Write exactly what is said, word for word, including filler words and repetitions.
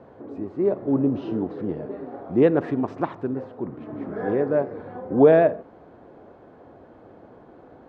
سياسية ونمشيوا فيها، لأن في مصلحة الناس الكل باش نمشيوا في هذا. و